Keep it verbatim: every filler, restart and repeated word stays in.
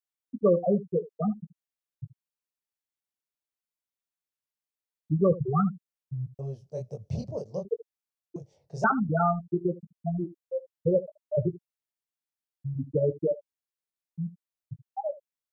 equals eight plus one equals one. It was like the people it looked at, because I'm young, because